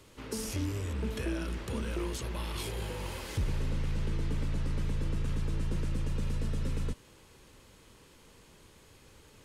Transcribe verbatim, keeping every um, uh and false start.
Siente el poderoso bajo.